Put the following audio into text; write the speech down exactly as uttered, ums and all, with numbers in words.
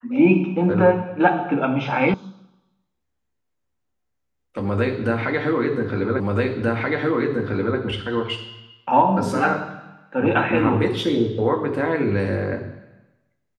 ليك انت. حلو. لا تبقى مش عايز. طب ما ده ده حاجه حلوه جدا، خلي بالك، ما ده ده حاجه حلوه جدا، خلي بالك، مش حاجه وحشه. اه بس لا، انا طريقة ما ما حلوة. حبيتش الحوار بتاع ال-